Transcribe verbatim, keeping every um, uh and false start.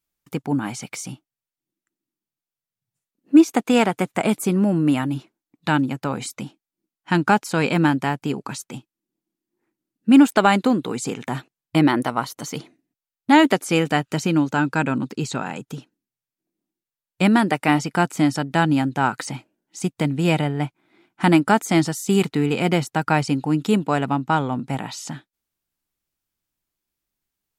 punaiseksi. Mistä tiedät, että etsin mummiani? Danja toisti. Hän katsoi emäntää tiukasti. Minusta vain tuntui siltä, emäntä vastasi. Näytät siltä, että sinulta on kadonnut isoäiti. Emäntä käänsi katseensa Danjan taakse, sitten vierelle. Hänen katseensa siirtyi edestakaisin kuin kimpoilevan pallon perässä.